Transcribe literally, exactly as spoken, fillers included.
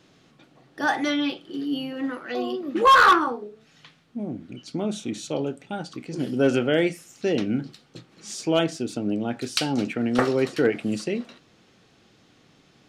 Got no, no, you're not really. Wow! Oh, it's mostly solid plastic, isn't it? But there's a very thin slice of something, like a sandwich, running all the way through it. Can you see?